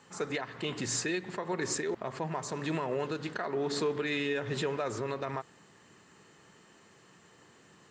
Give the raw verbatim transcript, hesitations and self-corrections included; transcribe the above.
de ar quente e seco favoreceu a formação de uma onda de calor sobre a região da zona da Mata